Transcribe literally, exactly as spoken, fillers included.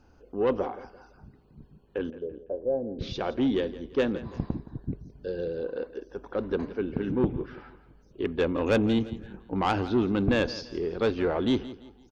وضع الأغاني الشعبية اللي كانت تتقدم في الموقف، يبدأ مغني ومعاه زوج من الناس يرجعوا عليه